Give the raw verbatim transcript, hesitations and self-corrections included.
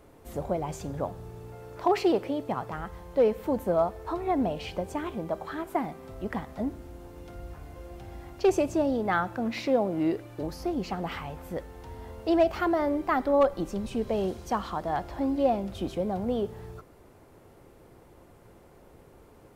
词汇来形容，同时也可以表达对负责烹饪美食的家人的夸赞与感恩。这些建议呢，更适用于五岁以上的孩子，因为他们大多已经具备较好的吞咽、咀嚼能力